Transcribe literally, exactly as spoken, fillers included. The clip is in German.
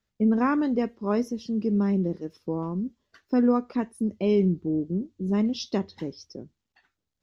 Im Rahmen der preußischen Gemeindereform verlor Katzenelnbogen seine Stadtrechte.